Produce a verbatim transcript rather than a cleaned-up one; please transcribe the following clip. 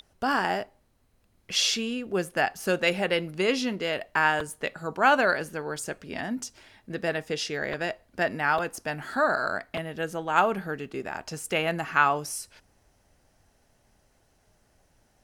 But she was that, so they had envisioned it as that her brother is the recipient, the beneficiary of it, but now it's been her, and it has allowed her to do that, to stay in the house.